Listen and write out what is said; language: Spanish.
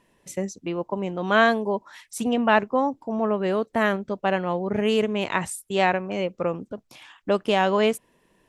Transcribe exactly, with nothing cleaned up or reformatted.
veces vivo comiendo mango. Sin embargo, como lo veo tanto, para no aburrirme, hastiarme de pronto, lo que hago es